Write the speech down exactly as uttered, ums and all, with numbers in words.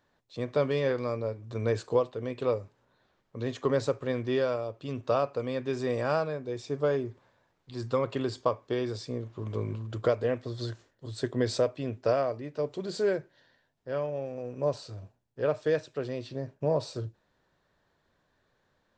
Tinha também eh, na, na, na escola também, aquela, quando a gente começa a aprender a pintar também, a desenhar, né? Daí você vai, eles dão aqueles papéis assim pro- do, do caderno para você, você começar a pintar ali e tal. Tudo isso é, é um, nossa, era festa pra gente, né? Nossa,